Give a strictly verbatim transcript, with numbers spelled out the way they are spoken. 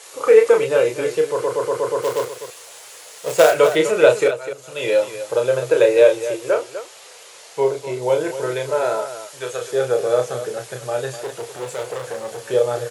Cogería caminar y cien por por por por por por por por. O sea, lo que dices de la ciudad es una idea, probablemente la idea del siglo. Porque igual el problema de las sillas de ruedas, aunque no estés mal, es que tus pies se transforman en tus piernas.